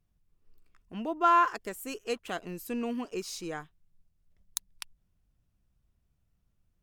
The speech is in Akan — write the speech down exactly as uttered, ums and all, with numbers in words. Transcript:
Mbobaa akɛse atwa nsu no ho ahyia.